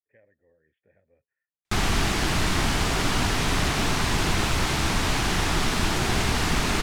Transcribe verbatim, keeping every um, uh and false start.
categories to have a